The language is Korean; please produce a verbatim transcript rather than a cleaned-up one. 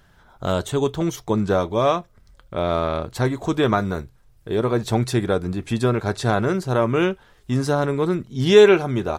아, 최고 통수권자가 아, 자기 코드에 맞는 여러 가지 정책이라든지 비전을 같이 하는 사람을 인사하는 것은 이해를 합니다.